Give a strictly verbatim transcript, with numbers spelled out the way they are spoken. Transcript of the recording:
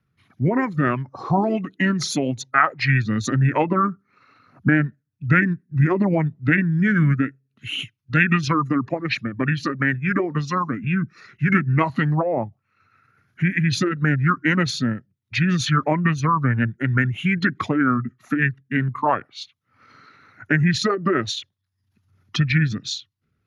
One of them hurled insults at Jesus, and the other, man, they the other one, they knew that he, they deserved their punishment. But he said, man, you don't deserve it. You you did nothing wrong. He, he said, man, you're innocent. Jesus, you're undeserving. And, and man, he declared faith in Christ. And he said this to Jesus,